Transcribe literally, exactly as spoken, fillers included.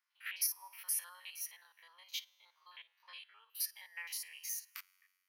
preschool facilities in the village, including playgroups and nurseries.